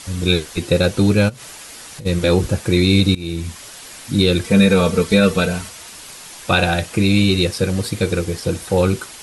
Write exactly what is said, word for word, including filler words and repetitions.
de literatura, eh, me gusta escribir y, y el género apropiado para, para escribir y hacer música creo que es el folk.